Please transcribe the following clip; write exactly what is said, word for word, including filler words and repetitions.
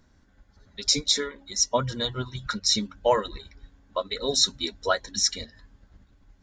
The tincture is ordinarily consumed orally, but may also be applied to the skin.